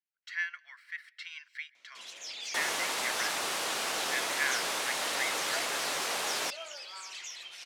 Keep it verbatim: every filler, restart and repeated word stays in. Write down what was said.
ten or fifteen feet tall, standing erect, and had like three horses.